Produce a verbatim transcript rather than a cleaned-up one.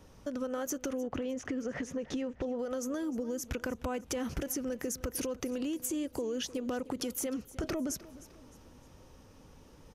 дванадцятеро українських захисників, половина з них були з Прикарпаття. Працівники спецроти міліції, колишні беркутівці. Петро Без...